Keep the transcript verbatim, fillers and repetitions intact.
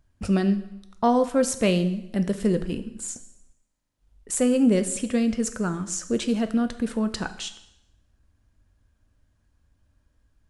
Gentlemen, all for Spain and the Philippines." Saying this, he drained his glass, which he had not before touched.